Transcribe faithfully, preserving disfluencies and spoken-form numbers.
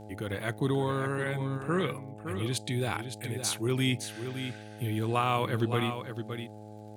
You go to Ecuador and Peru, and you just do that. And it's really, you know, you allow everybody